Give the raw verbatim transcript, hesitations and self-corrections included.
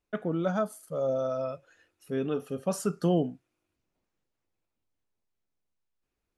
كلها في في في فص الثوم.